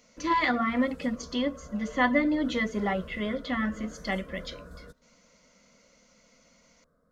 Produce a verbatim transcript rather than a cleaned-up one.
The entire alignment constitutes the Southern New Jersey Light Rail Transit Study Project.